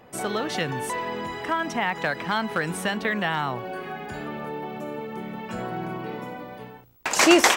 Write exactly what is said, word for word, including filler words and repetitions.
Solutions. Contact our conference center now. She's